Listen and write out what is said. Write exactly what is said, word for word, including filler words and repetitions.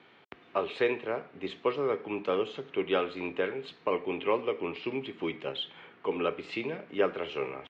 El centre disposa de comptadors sectorials interns pel control de consums i fuites, com la piscina i altres zones.